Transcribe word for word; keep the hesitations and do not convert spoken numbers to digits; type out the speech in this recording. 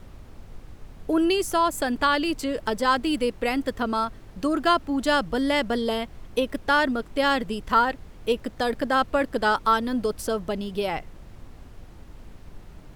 उन्नी सौ संताली च अजादी दे परैंत्त थमां, दुर्गा पूजा बल्लै बल्लै इक धार्मक तेहार दी थाह्‌र इक तड़कदा भड़कदा आनंदोत्सव बनी गेआ ऐ।